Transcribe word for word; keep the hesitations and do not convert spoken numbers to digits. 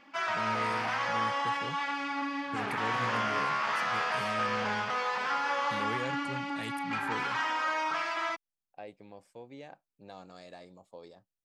eh, un espejo, pero que realmente no me veo. Así que eh, le voy a dar con aicmofobia. Aicmofobia, no, no era aicmofobia.